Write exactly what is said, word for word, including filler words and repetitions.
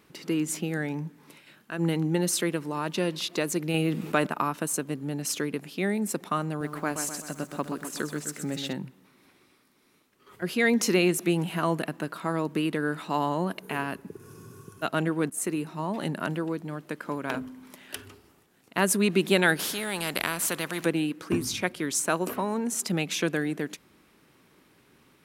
today's hearing. I'm an administrative law judge designated by the Office of Administrative Hearings upon the request of the Public Service Commission. Our hearing today is being held at the Carl Bader Hall at the Underwood City Hall in Underwood, North Dakota. As we begin our hearing, I'd ask that everybody please check your cell phones to make sure they're either